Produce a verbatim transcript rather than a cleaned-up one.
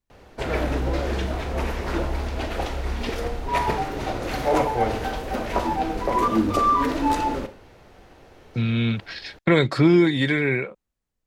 음, 그러면 그 일을